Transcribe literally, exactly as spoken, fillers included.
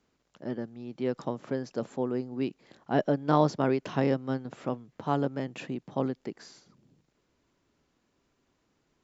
at a media conference the following week, I announced my retirement from parliamentary politics